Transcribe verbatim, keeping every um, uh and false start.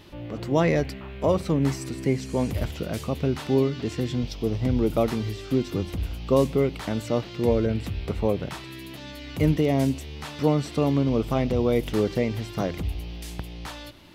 But Wyatt also needs to stay strong after a couple poor decisions with him regarding his feuds with Goldberg and Seth Rollins before that. In the end, Braun Strowman will find a way to retain his title.